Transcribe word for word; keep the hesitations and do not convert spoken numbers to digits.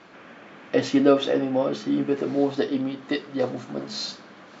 as he loves animals he invented moves that imitate their movements